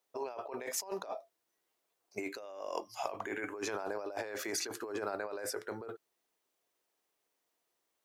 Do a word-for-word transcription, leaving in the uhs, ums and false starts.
आपको नेक्सॉन का एक अपडेटेड वर्जन आने वाला है, फेसलिफ्ट वर्जन आने वाला है सितंबर